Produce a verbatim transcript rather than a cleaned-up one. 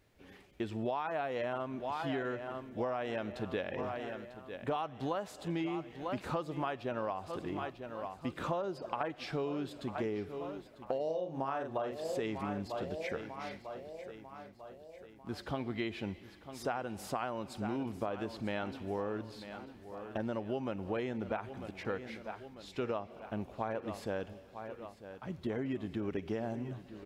is why I am why here I am, where I am today. I am today. God blessed me God blessed because of my generosity, of my generosity because I chose to give all my life savings to the church. This congregation sat in silence, moved by this man's words, and then a woman way in the back of the church stood up and quietly said, I dare you to do it again.